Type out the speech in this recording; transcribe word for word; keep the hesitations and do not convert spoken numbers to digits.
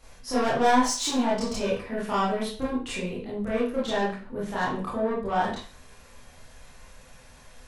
So at last she had to take her father's boot tree and break the jug with that in cold blood.